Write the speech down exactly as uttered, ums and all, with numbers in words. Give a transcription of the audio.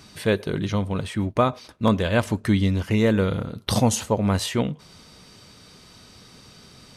fait, les gens vont la suivre ou pas. Non, derrière, il faut qu'il y ait une réelle transformation